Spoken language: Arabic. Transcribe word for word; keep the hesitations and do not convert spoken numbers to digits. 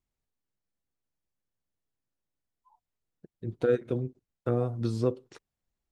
انت انت ممكن- اه بالظبط.